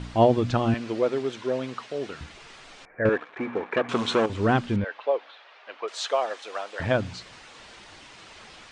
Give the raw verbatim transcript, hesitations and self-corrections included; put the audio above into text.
All the time, the weather was growing colder. Eric's people kept themselves wrapped in their cloaks and put scarves around their heads.